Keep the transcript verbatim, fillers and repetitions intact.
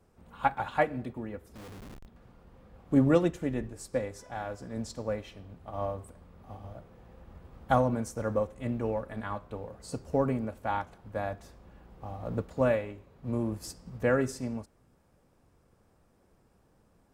hi- a heightened degree of fluidity. We really treated the space as an installation of uh, elements that are both indoor and outdoor, supporting the fact that uh, the play moves very seamlessly.